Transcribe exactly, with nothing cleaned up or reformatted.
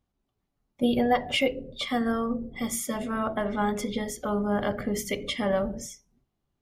The electric cello has several advantages over acoustic cellos.